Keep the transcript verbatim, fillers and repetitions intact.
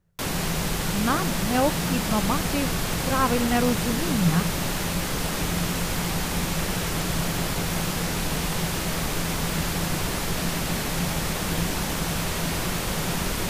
Нам необхідно мати правильне розуміння